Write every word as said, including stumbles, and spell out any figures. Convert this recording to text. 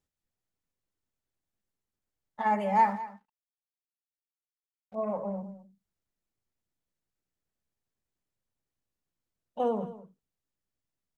À thế à? Ồ, ồ. Ừ.